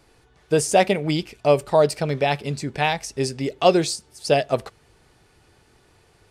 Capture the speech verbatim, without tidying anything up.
The second week of cards coming back into packs is the other set of